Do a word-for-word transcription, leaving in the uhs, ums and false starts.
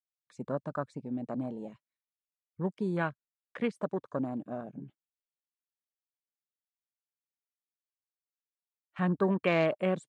kaksituhattakaksikymmentäneljä. Lukija Krista Putkonen-Örn. Hän tunkee Ers